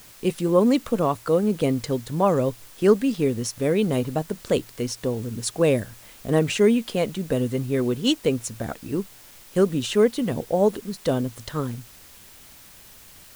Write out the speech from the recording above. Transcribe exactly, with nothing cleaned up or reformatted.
If you'll only put off going again till tomorrow, he'll be here this very night about the plate they stole in the square, and I'm sure you can't do better than hear what he thinks about you. He'll be sure to know all that was done at the time."